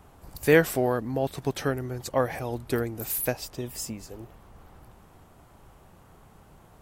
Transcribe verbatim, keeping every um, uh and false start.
Therefore, multiple tournaments are held during the festive season.